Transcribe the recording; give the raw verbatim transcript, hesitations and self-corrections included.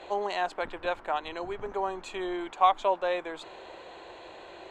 only aspect of DEF CON. You know, we've been going to talks all day. There's